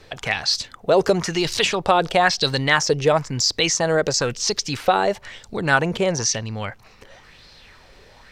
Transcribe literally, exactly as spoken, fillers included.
Podcast. Welcome to the official podcast of the NASA Johnson Space Center, episode sixty-five. We're not in Kansas anymore.